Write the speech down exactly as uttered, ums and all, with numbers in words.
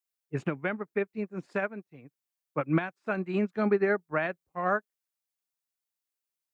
It's November fifteenth and seventeenth, but Mats Sundin's going to be there, Brad Park,